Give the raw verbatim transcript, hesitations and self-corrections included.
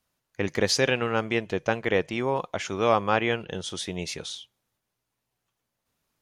El crecer en un ambiente tan creativo ayudó a Marion en sus inicios.